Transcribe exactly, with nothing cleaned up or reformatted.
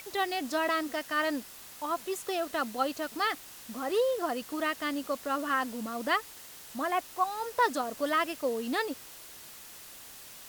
Internet जडानका कारण अफिसको एउटा बैठकमा घरिघरि कुराकानीको प्रवाह गुमाउँदा मलाई कम त झर्को लागेको होइन नि।